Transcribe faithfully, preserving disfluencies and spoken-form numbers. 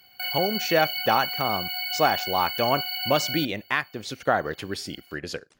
homechef dot com slash locked on. Must be an active subscriber to receive free dessert.